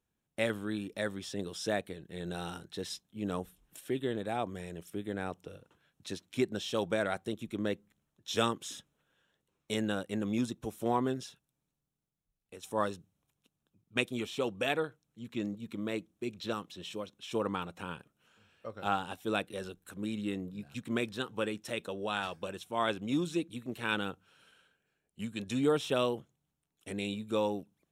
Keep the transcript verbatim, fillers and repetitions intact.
every every single second, and uh, just you know figuring it out, man, and figuring out the just getting the show better. I think you can make jumps in the in the music performance as far as making your show better. You can you can make big jumps in short short amount of time. Okay. Uh, I feel like as a comedian, you, you can make jumps, but they take a while. But as far as music, you can kind of you can do your show, and then you go